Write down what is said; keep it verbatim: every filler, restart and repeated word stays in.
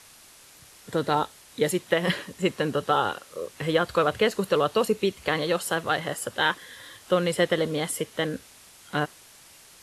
Tota, ja sitten, sitten tota, he jatkoivat keskustelua tosi pitkään ja jossain vaiheessa tämä Tonni Setelimies sitten äh,